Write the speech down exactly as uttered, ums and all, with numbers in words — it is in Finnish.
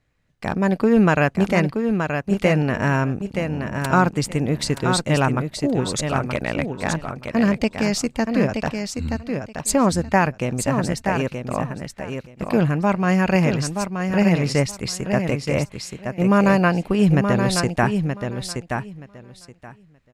Mä en niin ymmärrä, että miten, niin ymmärrä, että miten, ää, miten ää, artistin yksityiselämä kuuluisikaan kenellekään. Hänhän tekee sitä työtä. Tekee sitä työtä. Se on se tärkeä, mitä hänestä irtoaa. Ja kyllähän varmaan ihan rehellisesti, varmaan rehellisesti sitä tekee. Niin mä oon aina niin kuin ihmetellyt sitä.